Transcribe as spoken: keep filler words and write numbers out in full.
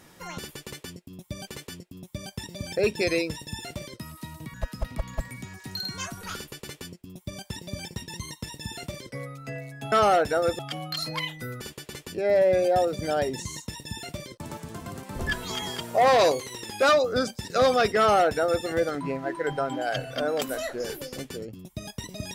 Hey, kidding. God, that was... Yay, that was nice. Oh! That was... Oh my god, that was a rhythm game. I could have done that. I love that shit. Okay.